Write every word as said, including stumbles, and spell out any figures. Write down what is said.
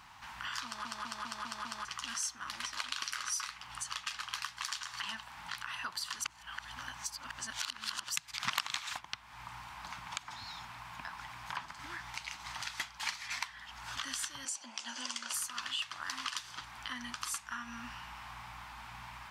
The smells. I have high hopes for this over that stuff. Is it hopes? Okay, more. This is another massage bar, and it's um